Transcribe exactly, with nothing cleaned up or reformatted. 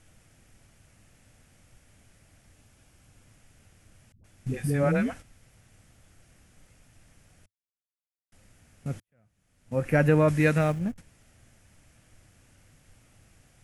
कैसे बारे में? अच्छा, और क्या जवाब दिया था आपने?